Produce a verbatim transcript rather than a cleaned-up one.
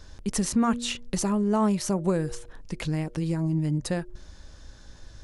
It's as much as our lives are worth, declared the young inventor.